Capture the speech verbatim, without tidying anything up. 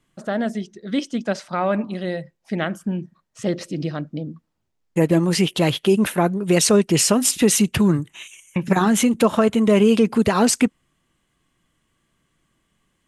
aus deiner Sicht wichtig, dass Frauen ihre Finanzen selbst in die Hand nehmen? Ja, da muss ich gleich gegenfragen, wer sollte es sonst für sie tun? Mhm. Frauen sind doch heute in der Regel gut ausgebildet.